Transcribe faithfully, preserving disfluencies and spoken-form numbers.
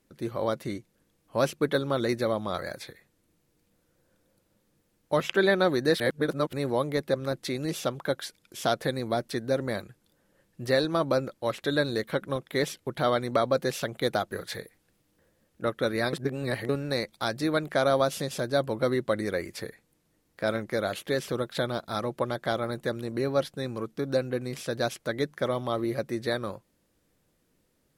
હોવાથી હોસ્પિટલમાં લઈ જવામાં આવ્યા છે. ઓસ્ટ્રેલિયાના વિદેશ મંત્રી વોંગે તેમના ચીની સમકક્ષ સાથેની વાતચીત દરમિયાન જેલમાં બંધ ઓસ્ટ્રેલિયન લેખકનો કેસ ઉઠાવવાની બાબતે સંકેત આપ્યો છે. ડોક્ટર યાંગને આજીવન કારાવાસની સજા ભોગવવી પડી રહી છે, કારણ કે રાષ્ટ્રીય સુરક્ષાના આરોપોના કારણે તેમની બે વર્ષની મૃત્યુદંડની સજા સ્થગિત કરવામાં આવી હતી, જેનો